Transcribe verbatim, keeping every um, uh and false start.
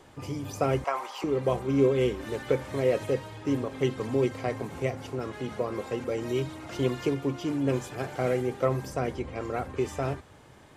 ทีมสายตามชื่อระบบ วี โอ เอ ในเปิดไงอาทิตย์ที่มาพยประมวยไทยกำแพงชนำปีบอลมาไทยใบนี้เพียงเชียงปูจินนังสหการในกรมสายจิตแฮมระเพซา